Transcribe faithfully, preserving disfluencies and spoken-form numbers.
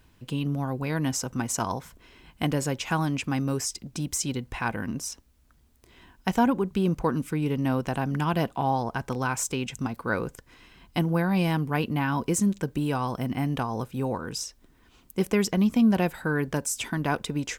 gain more awareness of myself, and as I challenge my most deep-seated patterns. I thought it would be important for you to know that I'm not at all at the last stage of my growth, and where I am right now isn't the be-all and end-all of yours. If there's anything that I've heard that's turned out to be true